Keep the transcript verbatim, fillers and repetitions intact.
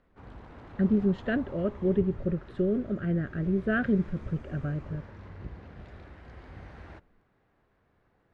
An diesem Standort wurde die Produktion um eine Alizarin-Fabrik erweitert.